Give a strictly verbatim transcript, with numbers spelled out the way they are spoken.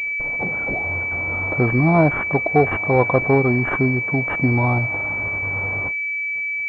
Ты знаешь Штуковского, который еще ютуб снимает?